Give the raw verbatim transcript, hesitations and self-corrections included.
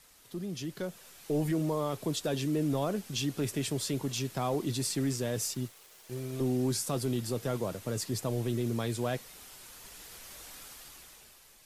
Tudo indica, houve uma quantidade menor de PlayStation cinco digital e de Series S nos Estados Unidos até agora. Parece que eles estavam vendendo mais o X.